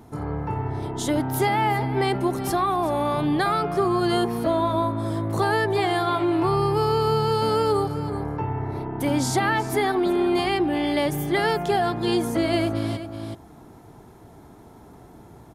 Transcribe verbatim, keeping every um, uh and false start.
Je t'aime, mais pourtant en un coup de vent. Premier amour, déjà terminé, me laisse le cœur brisé.